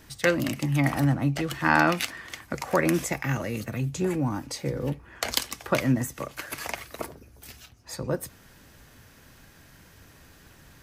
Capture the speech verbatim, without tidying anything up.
Sterling ink in here. And then I do have According to Allie that I do want to put in this book. So let's